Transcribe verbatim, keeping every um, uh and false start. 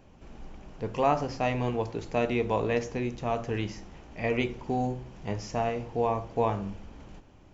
The class assignment was to study about Leslie Charteris Eric Khoo and Sai Hua Kuan